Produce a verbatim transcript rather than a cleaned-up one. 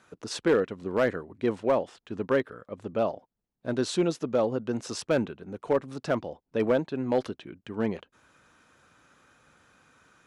that the spirit of the writer would give wealth to the breaker of the bell. And as soon as the bell had been suspended in the court of the temple, they went in multitude to ring it.